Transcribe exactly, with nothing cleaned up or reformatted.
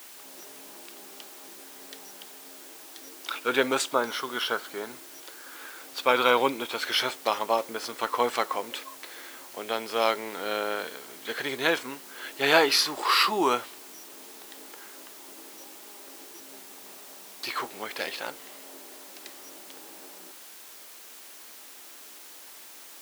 Leute, ihr müsst mal ins Schuhgeschäft gehen. Zwei, drei Runden durch das Geschäft machen, warten, bis ein Verkäufer kommt. Und dann sagen, äh, ja, kann ich Ihnen helfen? Ja, ja, ich suche Schuhe. Die gucken euch da echt an.